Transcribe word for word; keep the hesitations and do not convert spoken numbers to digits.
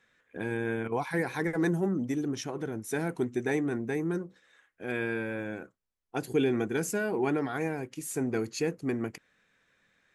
أه وحاجة حاجة منهم دي اللي مش هقدر انساها. كنت دايما دايما أه ادخل المدرسة وانا معايا كيس سندوتشات من مكان